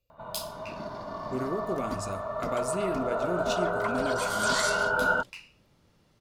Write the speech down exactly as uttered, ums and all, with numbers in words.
Buri rw'okubanza abazaire nibagira orukiiko hamwe n'abashomesa.